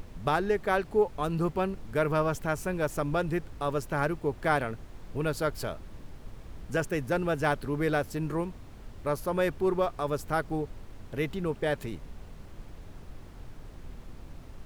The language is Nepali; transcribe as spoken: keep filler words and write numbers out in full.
बाल्यकालको अन्धोपन गर्भावस्थासँग सम्बन्धित अवस्थाहरूको कारण हुन सक्छ, जस्तै जन्मजात रुबेला सिन्ड्रोम र समयपूर्व अवस्थाको रेटिनोप्याथी।